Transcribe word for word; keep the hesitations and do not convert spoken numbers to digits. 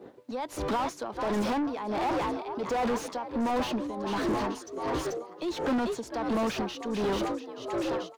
Jetzt brauchst du auf deinem Handy eine App, mit der du Stop-Motion-Filme machen kannst. Ich benutze Stop-Motion Studio.